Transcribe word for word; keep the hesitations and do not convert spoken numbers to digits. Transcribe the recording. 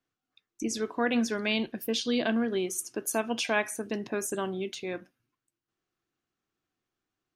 These recordings remain officially unreleased, but several tracks have been posted on YouTube.